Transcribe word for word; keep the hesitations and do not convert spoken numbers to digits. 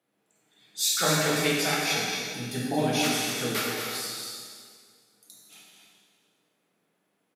Stryker takes action and demolishes the buildings.